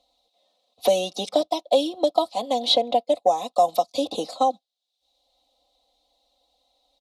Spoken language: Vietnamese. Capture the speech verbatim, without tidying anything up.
Vì chỉ có tác ý mới có khả năng sinh ra kết quả, còn vật thí thì không.